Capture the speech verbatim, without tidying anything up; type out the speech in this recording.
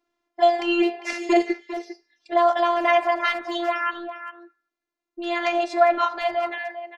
เราเราได้สถานที่ยังมีอะไรให้ช่วยบอกได้เลยนะ